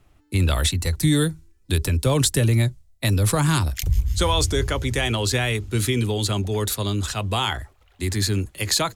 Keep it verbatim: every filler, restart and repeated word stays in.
In de architectuur, de tentoonstellingen en de verhalen. Zoals de kapitein al zei, bevinden we ons aan boord van een Gabaar. Dit is een exact